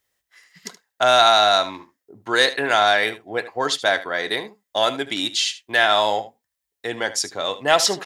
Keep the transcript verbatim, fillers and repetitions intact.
Um, Britt and I went horseback riding on the beach now in Mexico. Now some